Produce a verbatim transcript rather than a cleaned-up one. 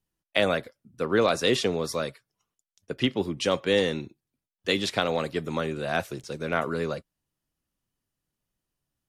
And like the realization was like the people who jump in, they just kind of want to give the money to the athletes. Like they're not really like